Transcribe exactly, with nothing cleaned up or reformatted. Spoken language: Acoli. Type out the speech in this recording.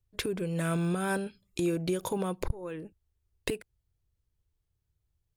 tudu nam man i odiko mapol.